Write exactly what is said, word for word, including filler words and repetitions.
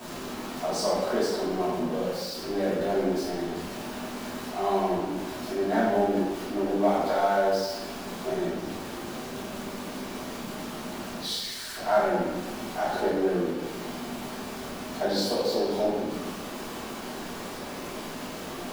I saw Chris coming off the bus. He had a gun in his hand. Um, and in that moment, you know, we locked eyes, and I didn't, I couldn't really, I just felt so hopeless.